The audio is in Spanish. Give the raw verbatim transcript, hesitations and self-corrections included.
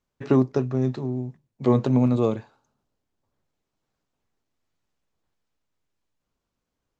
Preguntarme tú, preguntarme una tú ahora.